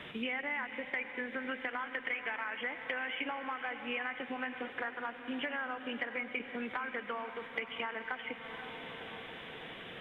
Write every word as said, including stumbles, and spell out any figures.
Ieri acesta extinzându-se la alte trei garaje și la o magazie. În acest moment sunt creată la stingere. În locul intervenției sunt alte două autospeciale ca și